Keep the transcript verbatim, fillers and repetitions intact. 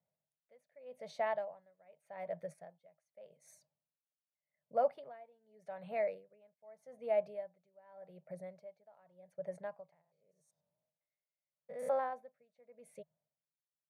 This creates a shadow on the right side of the subject's face. Low-key lighting used on Harry reinforces the idea of the duality presented to the audience with his knuckle tattoos. This allows the preacher to be seen